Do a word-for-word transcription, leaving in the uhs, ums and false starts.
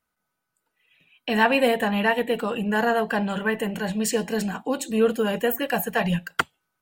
Hedabideetan eragiteko indarra daukan norbaiten transmisio-tresna huts bihurtu daitezke kazetariak.